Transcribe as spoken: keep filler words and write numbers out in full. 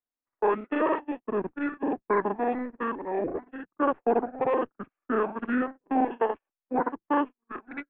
Fallado, perdido, perdón de la única forma que esté abriendo las puertas de mi